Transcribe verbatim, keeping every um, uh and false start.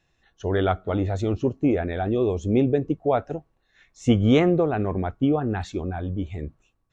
sobre la actualización surtida en el año dos mil veinticuatro, siguiendo la normativa nacional vigente.